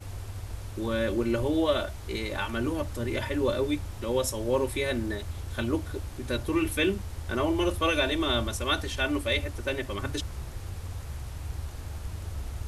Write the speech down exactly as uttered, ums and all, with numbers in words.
واللي هو إيه، عملوها بطريقه حلوه قوي، اللي هو صوروا فيها ان خلوك انت طول الفيلم. انا اول مره اتفرج عليه ما ما سمعتش عنه في اي حته تانية، فما حدش